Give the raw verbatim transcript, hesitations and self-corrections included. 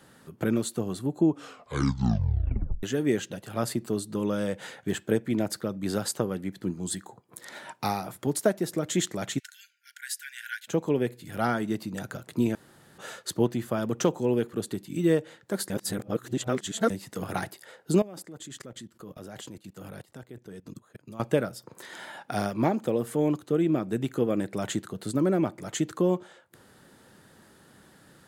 prenos toho zvuku. Že vieš dať hlasitosť dole, vieš prepínať skladby, zastavať, vypnúť muziku. A v podstate stlačíš tlačítko a prestane hrať. Čokoľvek ti hrá, ide ti nejaká kniha, Spotify, alebo čokoľvek proste ti ide, tak stlačíš ti to hrať. Znova stlačíš tlačítko a začne ti to hrať. Takéto jednoduché. No a teraz, a mám telefón, ktorý má dedikované tlačítko. To znamená, má tlačítko,